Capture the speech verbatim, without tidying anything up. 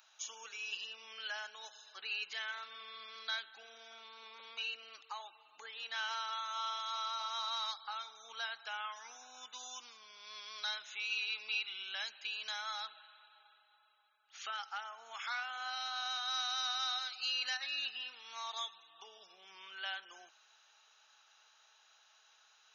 رسلهم لنخرجنكم من أرضنا أو لتعودن في ملتنا فأوحى إليهم ربهم لنخرجنكم